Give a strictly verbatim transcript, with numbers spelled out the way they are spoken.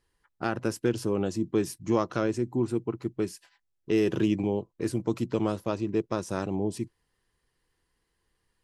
a hartas personas y pues yo acabé ese curso porque pues el ritmo es un poquito más fácil de pasar, música